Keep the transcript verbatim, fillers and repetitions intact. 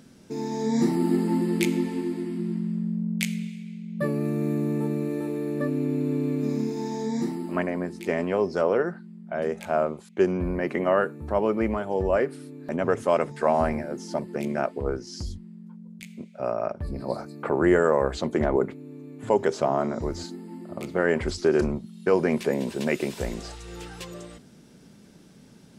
My name is Daniel Zeller. I have been making art probably my whole life. I never thought of drawing as something that was, uh, you know, a career or something I would focus on. It was, I was very interested in building things and making things.